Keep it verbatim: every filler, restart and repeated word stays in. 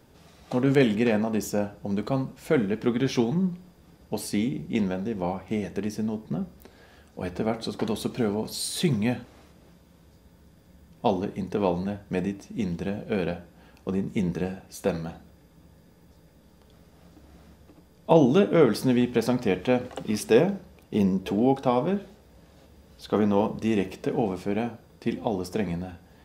Når du velger en av disse, om du kan følge progresjonen og si innvendig hva heter disse notene, og etter hvert så skal du også prøve å synge alle intervallene med ditt indre øre og din indre stemme. Alle øvelsene vi presenterte i sted, innen to oktaver, skal vi nå direkte overføre til alle strengene